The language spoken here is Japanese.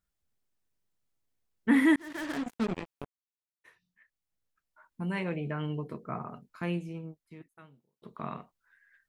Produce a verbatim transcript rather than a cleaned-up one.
花より団子とか、怪人じゅうさん号とか、